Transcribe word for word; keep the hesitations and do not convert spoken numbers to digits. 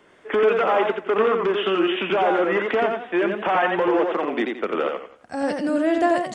Körde aydıktırlar, beş yüz aylar yıkıyan, sizin tayin bolup oturun deyiptirler. Nurer'da